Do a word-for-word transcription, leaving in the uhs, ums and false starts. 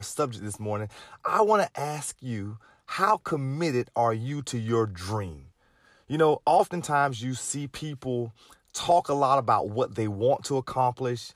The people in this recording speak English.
subject this morning, I want to ask you, how committed are you to your dream? You know, oftentimes you see people talk a lot about what they want to accomplish.